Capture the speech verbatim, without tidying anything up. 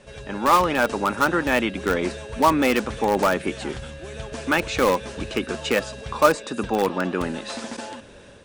and rolling over one hundred eighty degrees one metre before a wave hits you. Make sure you keep your chest close to the board when doing this.